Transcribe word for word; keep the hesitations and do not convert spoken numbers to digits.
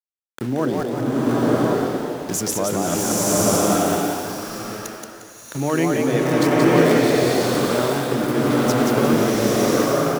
Good morning. Is this loud enough? Good morning. Good morning.